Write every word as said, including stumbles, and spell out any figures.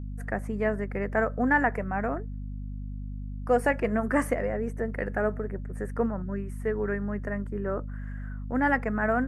casillas de Querétaro. Una la quemaron, cosa que nunca se había visto en Querétaro porque pues es como muy seguro y muy tranquilo. Una la quemaron